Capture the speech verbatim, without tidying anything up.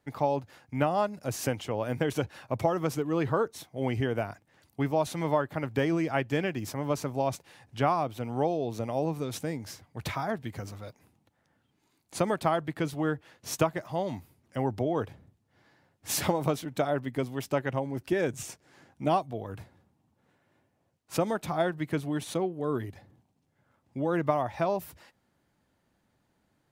called non-essential. And there's a, a part of us that really hurts when we hear that. We've lost some of our kind of daily identity. Some of us have lost jobs and roles and all of those things. We're tired because of it. Some are tired because we're stuck at home and we're bored. Some of us are tired because we're stuck at home with kids, not bored. Some are tired because we're so worried, worried about our health,